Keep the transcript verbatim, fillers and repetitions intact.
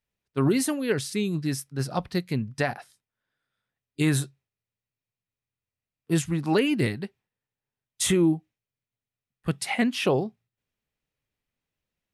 The reason we are seeing this, this uptick in death is, is related to potential